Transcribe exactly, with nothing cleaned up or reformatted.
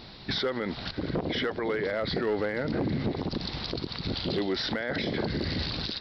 seven Chevrolet Astro van. It was smashed.